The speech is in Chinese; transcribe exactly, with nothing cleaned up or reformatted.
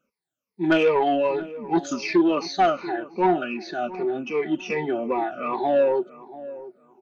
没有，我我只去过上海逛了一下，可能就一天游吧。然后